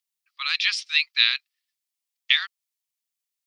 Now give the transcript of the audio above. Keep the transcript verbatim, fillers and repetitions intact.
But I just think that Aaron